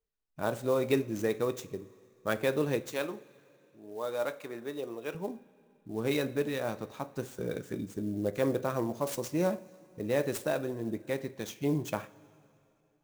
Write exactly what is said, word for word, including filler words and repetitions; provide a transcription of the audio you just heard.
عارف اللي هو جلد زي كاوتش كده. بعد كده دول هيتشالوا واجي اركب البليه من غيرهم، وهي البليه هتتحط في في في المكان بتاعها المخصص ليها، اللي هي تستقبل من بكات التشحيم شحن.